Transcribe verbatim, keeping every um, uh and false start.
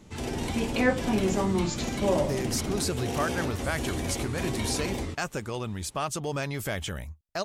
The airplane is almost full. They exclusively partner with factories committed to safe, ethical, and responsible manufacturing.